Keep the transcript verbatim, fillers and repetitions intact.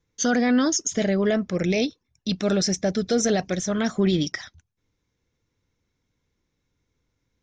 Los órganos se regulan por ley y por los estatutos de la persona jurídica.